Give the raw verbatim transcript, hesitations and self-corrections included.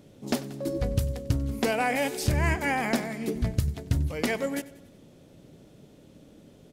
that I had time for every